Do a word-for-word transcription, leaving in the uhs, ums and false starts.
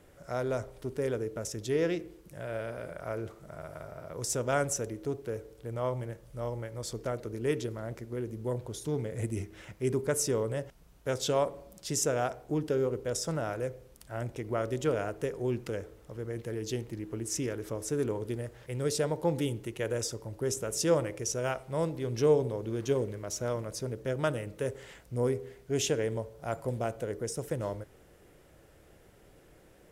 alla tutela dei passeggeri, eh, all'osservanza di tutte le norme, norme non soltanto di legge ma anche quelle di buon costume e di educazione, perciò ci sarà ulteriore personale, anche guardie giurate, oltre ovviamente agli agenti di polizia, alle forze dell'ordine, e noi siamo convinti che adesso con questa azione, che sarà non di un giorno o due giorni, ma sarà un'azione permanente, noi riusciremo a combattere questo fenomeno.